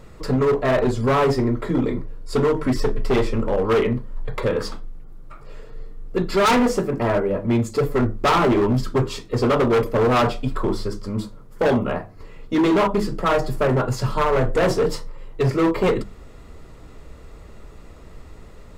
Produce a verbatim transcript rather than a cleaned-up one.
to no air is rising and cooling, so no precipitation or rain occurs. The dryness of an area means different biomes, which is another word for large ecosystems, form there. You may not be surprised to find that the Sahara Desert is located